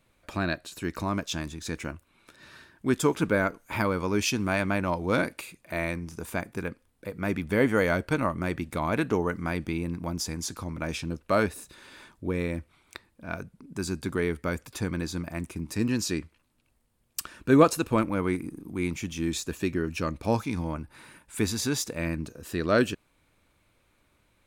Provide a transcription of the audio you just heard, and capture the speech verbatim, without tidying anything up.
planet through climate change, et cetera. We talked about how evolution may or may not work, and the fact that it, it may be very, very open, or it may be guided, or it may be, in one sense, a combination of both, where uh, there's a degree of both determinism and contingency. But we got to the point where we, we introduced the figure of John Polkinghorne, physicist and theologian.